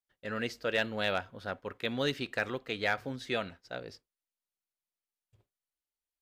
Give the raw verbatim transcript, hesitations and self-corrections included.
en una historia nueva? O sea, ¿por qué modificar lo que ya funciona, sabes?